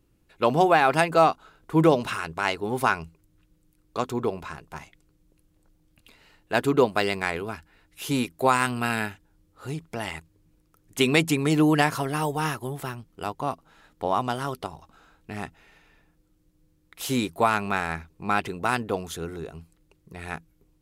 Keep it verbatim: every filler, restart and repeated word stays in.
หลวงพ่อแววท่านก็ธุดงค์ผ่านไปคุณผู้ฟังก็ธุดงค์ผ่านไปแล้วธุดงค์ไปยังไงรู้ป่ะขี่กวางมาเฮ้ยแปลกจริงไม่จริงไม่รู้นะเขาเล่าว่าคุณผู้ฟังเราก็ผมเอามาเล่าต่อนะฮะขี่กวางมามาถึงบ้านดงเสือเหลืองนะฮะ